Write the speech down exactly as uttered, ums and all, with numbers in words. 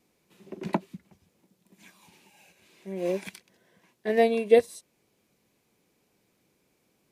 There it is. And then you just